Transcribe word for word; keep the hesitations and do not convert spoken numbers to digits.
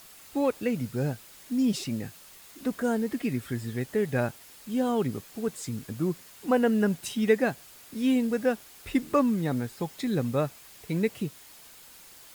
ꯄꯣꯠ ꯂꯩꯔꯤꯕ ꯃꯤꯁꯤꯡꯅ ꯗꯨꯀꯥꯟ ꯑꯗꯨꯒꯤ ꯔꯦꯐ꯭ꯔꯤꯖꯔꯦꯇꯔꯗ ꯌꯥꯎꯔꯤꯕ ꯄꯣꯠꯁꯤꯡ ꯑꯗꯨ ꯃꯅꯝ ꯅꯝꯊꯤꯔꯒ ꯌꯦꯡꯕꯗ ꯐꯤꯚꯝ ꯌꯥꯝꯅ ꯁꯣꯛꯆꯤꯜꯂꯝꯕ ꯊꯦꯡꯅꯈꯤ꯫